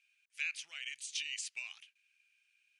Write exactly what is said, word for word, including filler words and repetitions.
That's right, it's G-Spot.